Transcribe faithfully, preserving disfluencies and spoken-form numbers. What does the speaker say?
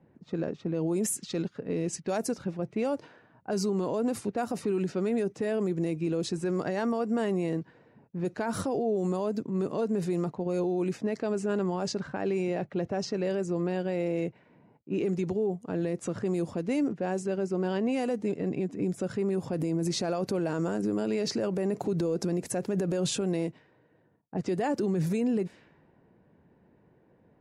של, של אירועים, של סיטואציות חברתיות, אז הוא מאוד מפותח אפילו לפעמים יותר מבני גילו, שזה היה מאוד מעניין. וככה הוא מאוד מאוד מבין מה קורה. הוא לפני כמה זמן המורה שלחה לי הקלטה של ארז אומר, הם דיברו על צרכים מיוחדים, ואז ארז אומר, אני ילד עם, עם צרכים מיוחדים, אז היא שאלה אותו למה, אז הוא אומר לי, יש לי הרבה נקודות, ואני קצת מדבר שונה. את יודעת, הוא מבין לג...